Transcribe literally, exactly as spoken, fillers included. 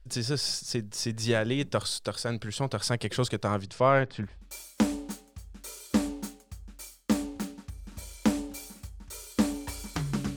c'est ça, c'est, c'est d'y aller, tu ressens une pulsion, tu ressens quelque chose que tu as envie de faire, tu le